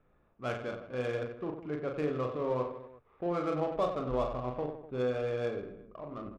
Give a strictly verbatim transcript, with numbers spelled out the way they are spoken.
Verkligen. Eh, stort lycka till och så får vi väl hoppas ändå att han har fått eh, ja, men,